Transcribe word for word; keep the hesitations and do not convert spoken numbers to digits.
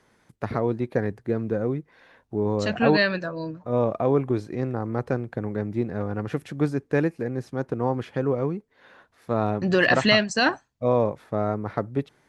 التحول دي كانت جامدة قوي. شكله واول جامد عموما. اه اول جزئين عامة كانوا جامدين قوي. انا ما شفتش الجزء التالت لان سمعت ان هو مش حلو قوي، دول فبصراحة افلام صح؟ اه فما حبيتش